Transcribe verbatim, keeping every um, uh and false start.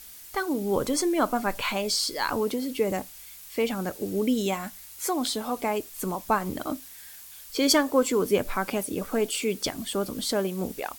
但我就是没有办法开始啊，我就是觉得非常的无力呀、啊，这种时候该怎么办呢？其实像过去我自己的 podcast 也会去讲说怎么设立目标，